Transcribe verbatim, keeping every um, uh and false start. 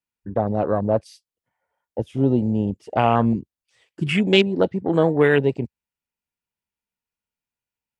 down that realm. That's that's really neat. Um, could you maybe let people know where they can